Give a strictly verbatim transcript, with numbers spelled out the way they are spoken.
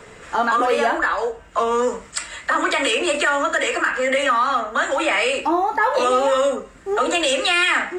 Ờ mặt lùi vậy? Đậu. Ừ. Tao không có trang điểm gì hết trơn á, tao để cái mặt kia đi rồi, mới ngủ dậy. Ồ, tao vậy. Ừ, đừng trang điểm nha.